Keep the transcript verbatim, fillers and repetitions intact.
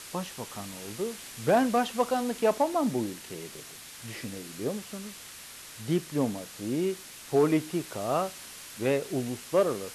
başbakan oldu. Ben başbakanlık yapamam bu ülkeye dedi. Düşünebiliyor musunuz? Diplomasi, politika ve uluslararası